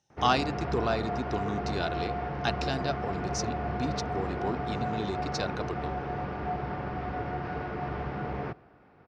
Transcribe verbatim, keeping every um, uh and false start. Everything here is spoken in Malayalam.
ആയിരത്തി തൊള്ളായിരത്തി തൊണ്ണൂറ്റിയാറിലെ അറ്റ്ലാന്റ ഒളിമ്പിക്സിൽ ബീച്ച് വോളിബോൾ ഇനങ്ങളിലേക്ക് ചേർക്കപ്പെട്ടു.